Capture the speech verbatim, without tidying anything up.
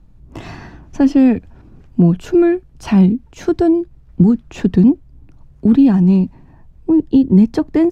사실 뭐 춤을 잘 추든 못 추든 우리 안에 이 내적 댄스